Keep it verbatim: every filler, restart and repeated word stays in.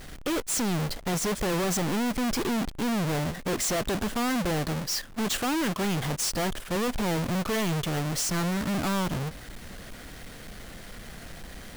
It seemed as if there wasn't anything to eat anywhere except at the farm buildings, which Farmer Green had stuffed full of hay and grain during the summer and autumn.